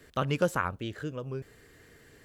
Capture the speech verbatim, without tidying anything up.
ตอนนี้ก็สามปีครึ่งแล้วมึง